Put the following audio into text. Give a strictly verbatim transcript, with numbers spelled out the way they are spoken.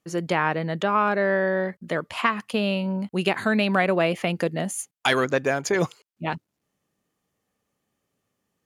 There's a dad and a daughter. They're packing. We get her name right away. Thank goodness. I wrote that down too. Yeah.